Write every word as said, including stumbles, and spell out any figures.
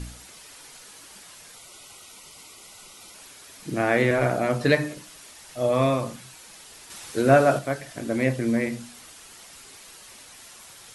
ما هي انا قلت لك. اه. لا لا، فاكهة ده مية في المية.